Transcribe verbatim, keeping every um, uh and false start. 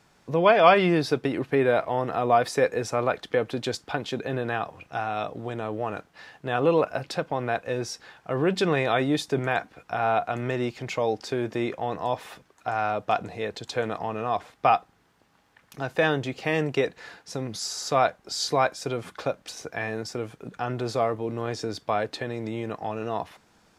The way I use a beat repeater on a live set is I like to be able to just punch it in and out uh, when I want it. Now a little a tip on that is, originally I used to map uh, a MIDI control to the on-off uh, button here to turn it on and off, but I found you can get some slight, slight sort of clips and sort of undesirable noises by turning the unit on and off.